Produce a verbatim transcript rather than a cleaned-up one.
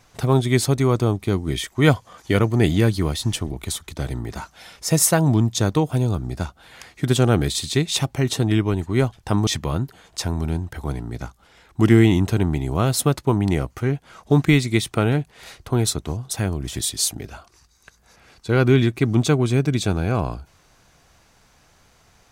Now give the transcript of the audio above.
다방지기 서디와도 함께하고 계시고요. 여러분의 이야기와 신청곡 계속 기다립니다. 새싹 문자도 환영합니다. 휴대전화 메시지 샵 팔공공일 번이고요. 단문 십 원, 장문은 백 원입니다. 무료인 인터넷 미니와 스마트폰 미니 어플, 홈페이지 게시판을 통해서도 사연 올리실 수 있습니다. 제가 늘 이렇게 문자 고지 해드리잖아요.